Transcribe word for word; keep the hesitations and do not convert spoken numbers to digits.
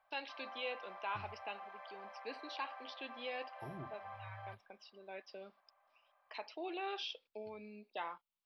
dann studiert und da habe ich dann Religionswissenschaften studiert. Oh. Da sind ja ganz, ganz viele Leute katholisch und ja,